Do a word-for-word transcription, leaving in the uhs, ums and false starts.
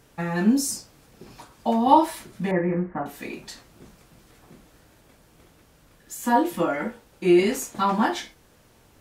grams of barium sulfate. Sulfur is how much?